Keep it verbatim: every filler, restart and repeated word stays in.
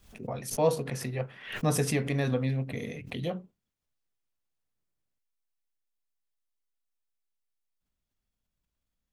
o al esposo, qué sé yo. No sé si opinas lo mismo que, que yo.